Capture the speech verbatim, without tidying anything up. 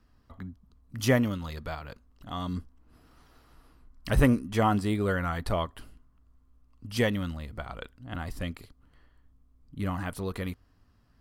genuinely about it. Um, I think John Ziegler and I talked genuinely about it, and I think you don't have to look any